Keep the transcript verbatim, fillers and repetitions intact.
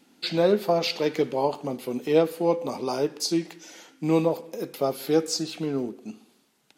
Schnellfahrstrecke braucht man von Erfurt nach Leipzig nur noch etwa vierzig Minuten.